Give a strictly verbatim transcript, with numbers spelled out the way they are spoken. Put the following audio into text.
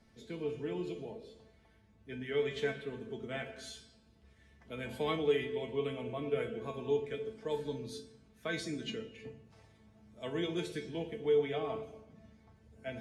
Still as real as it was in the early chapter of the book of Acts. And then finally, Lord willing, on Monday, we'll have a look at the problems facing the church, a realistic look at where we are